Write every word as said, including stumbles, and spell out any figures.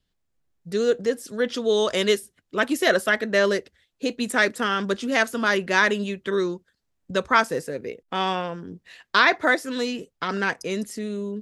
do this ritual, and it's like you said, a psychedelic hippie type time, but you have somebody guiding you through the process of it. Um, I personally, I'm not into